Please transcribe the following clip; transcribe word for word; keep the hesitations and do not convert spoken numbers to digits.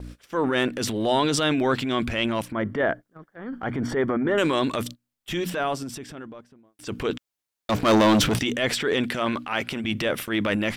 for rent as long as I'm working on paying off my debt. Okay. I can save a minimum of two thousand six hundred bucks a month to put off my loans. With the extra income, I can be debt-free by next